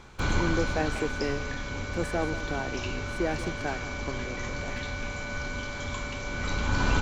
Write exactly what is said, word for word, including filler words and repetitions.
Bunda felsefe, tasavvuf tarihi, siyaset tarihi konuları da dâhil.